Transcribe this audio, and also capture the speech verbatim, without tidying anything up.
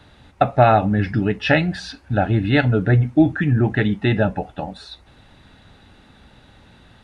À part Mejdouretchensk, la rivière ne baigne aucune localité d'importance.